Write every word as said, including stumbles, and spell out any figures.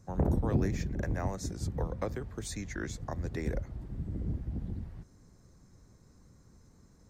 perform correlation analysis or other procedures on the data.